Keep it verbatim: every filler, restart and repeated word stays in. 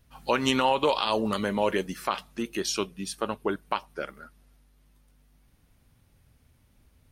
Ogni nodo ha una memoria di fatti che soddisfano quel pattern.